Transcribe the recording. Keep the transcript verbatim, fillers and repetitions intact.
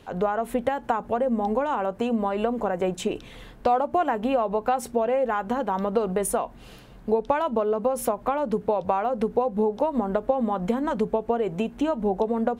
द्वार फिटा तापरे मंगल आलती मैलम करा जायछि। तड़प लगी अवकाश परे राधा दामोदर बेश गोपाल बल्लभ सकाळ धूप बाल धूप भोग मंडप मध्याह्न धूप पर द्वितीय भोग मंडप